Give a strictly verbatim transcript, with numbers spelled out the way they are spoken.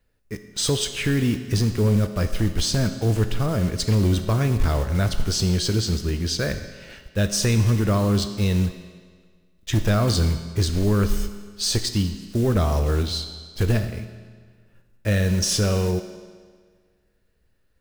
it, Social Security isn't going up by three percent. Over time, it's going to lose buying power, and that's what the Senior Citizens League is saying. That same one hundred dollars in two thousand is worth sixty-four dollars today. And so